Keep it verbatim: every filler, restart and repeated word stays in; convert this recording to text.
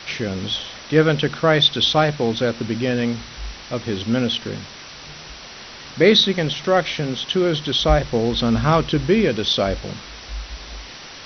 instructions given to Christ's disciples at the beginning of his ministry. Basic instructions to his disciples on how to be a disciple.